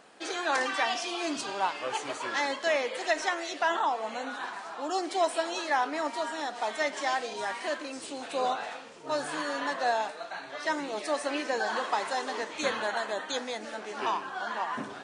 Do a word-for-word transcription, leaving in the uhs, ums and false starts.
之前有人讲幸运竹啦，呃是是，哎对，这个像一般哈、哦，我们无论做生意啦，没有做生意摆在家里呀、啊，客厅书桌，或者是那个像有做生意的人就摆在那个店的那个店面那边哈，很好。